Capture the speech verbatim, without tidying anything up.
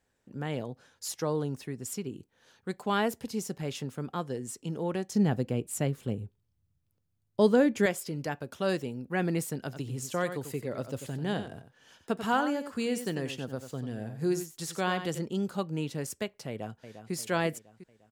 male strolling through the city requires participation from others in order to navigate safely. Although dressed in dapper clothing reminiscent of, of the, the historical, historical figure of the, of the flaneur, Papalia queers the notion of a flaneur who is described as an incognito spectator who strides